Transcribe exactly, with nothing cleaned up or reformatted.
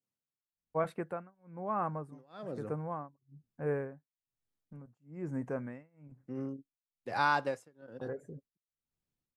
Eu acho que tá no, no Amazon. No Acho que tá Amazon? no Amazon. É, no Disney também. Hum. Ah, deve ser. é, Parece.